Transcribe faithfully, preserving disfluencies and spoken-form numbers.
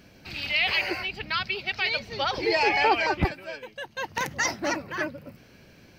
Need it. I just need to not be hit by the boat. Yeah,